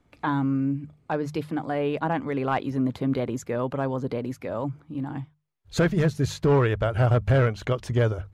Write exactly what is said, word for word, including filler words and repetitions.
um, I was definitely, I don't really like using the term daddy's girl, but I was a daddy's girl, you know. Sophie has this story about how her parents got together.